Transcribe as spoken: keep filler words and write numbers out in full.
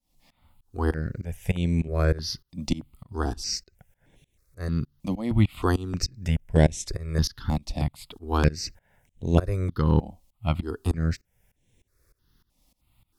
where the theme was deep rest. And the way we framed deep rest in this context was letting go of your inner